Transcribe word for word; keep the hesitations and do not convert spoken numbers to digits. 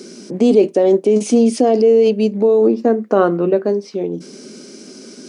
Directamente sí sale David Bowie cantando la canción.